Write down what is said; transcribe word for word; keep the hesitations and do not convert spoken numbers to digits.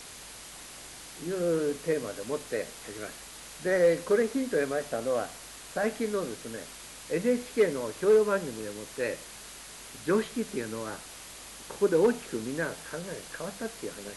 いうテーマでもって書きました。で、これヒントを得ましたのは、最近のですね、エヌエイチケー の教養番組でもって、常識っていうのは、ここで大きくみんな考えが変わったっていう話